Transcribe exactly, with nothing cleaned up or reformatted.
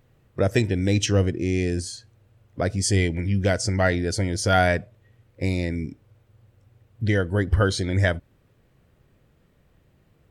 But I think the nature of it is, like you said, when you got somebody that's on your side and they're a great person and have